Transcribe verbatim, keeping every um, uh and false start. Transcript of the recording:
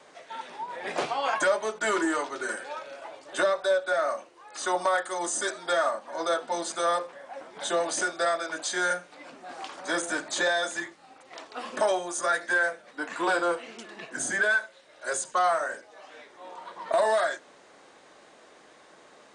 Double duty over there. Drop that down. Show Michael sitting down. Hold that poster up. Show him sitting down in the chair. Just a jazzy pose like that. The glitter. You see that? Aspiring. All right.